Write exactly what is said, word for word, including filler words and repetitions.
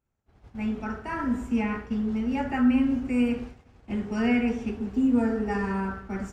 la importancia que inmediatamente el Poder Ejecutivo, la persona